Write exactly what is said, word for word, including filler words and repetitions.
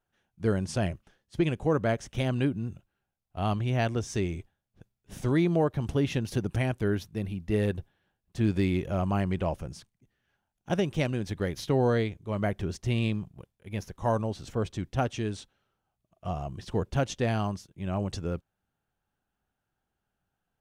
they're insane. Speaking of quarterbacks, Cam Newton, um, he had, let's see, three more completions to the Panthers than he did to the uh, Miami Dolphins. I think Cam Newton's a great story, going back to his team against the Cardinals, his first two touches. Um, he scored touchdowns. You know, I went to the